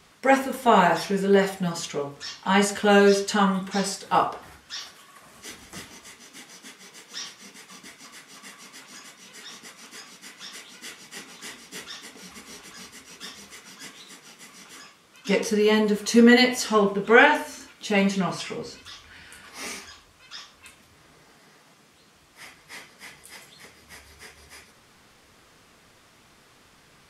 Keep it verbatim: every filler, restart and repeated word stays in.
Breath of fire through the left nostril. Eyes closed, tongue pressed up. Get to the end of two minutes, hold the breath, change nostrils.